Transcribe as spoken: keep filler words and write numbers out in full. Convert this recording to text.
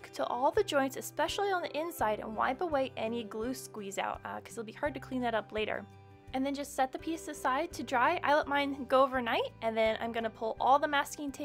to all the joints, especially on the inside, and wipe away any glue squeeze out because uh, it'll be hard to clean that up later. And then just set the piece aside to dry. I let mine go overnight, and then I'm going to pull all the masking tape